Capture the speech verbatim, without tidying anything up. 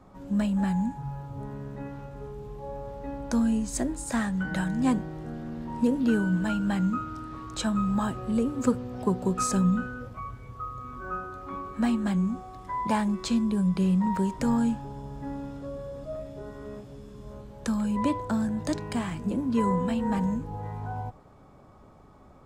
may mắn. Tôi sẵn sàng đón nhận những điều may mắn trong mọi lĩnh vực của cuộc sống. May mắn đang trên đường đến với tôi. Tôi biết ơn tất cả những điều may mắn